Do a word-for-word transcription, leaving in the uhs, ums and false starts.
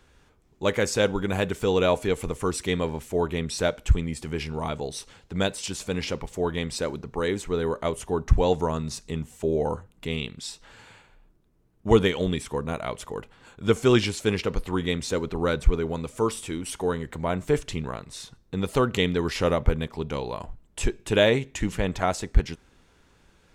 Like I said, we're going to head to Philadelphia for the first game of a four-game set between these division rivals. The Mets just finished up a four-game set with the Braves where they were outscored twelve runs in four games. Where they only scored, not outscored. The Phillies just finished up a three-game set with the Reds where they won the first two, scoring a combined fifteen runs. In the third game, they were shut out by Nick Lodolo. T- today, two fantastic pitchers.